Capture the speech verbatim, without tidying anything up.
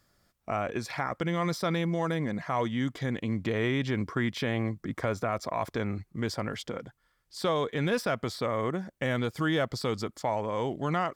uh, is happening on a Sunday morning and how you can engage in preaching, because that's often misunderstood. So in this episode and the three episodes that follow, we're not